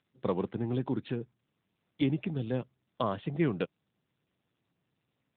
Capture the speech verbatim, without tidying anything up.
പ്രവർത്തനങ്ങളെക്കുറിച്ച് എനിക്ക് നല്ല ആശങ്കയുണ്ട്.